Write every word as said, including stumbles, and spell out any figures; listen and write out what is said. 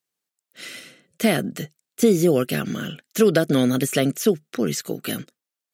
Ted, tio år gammal, trodde att någon hade slängt sopor i skogen.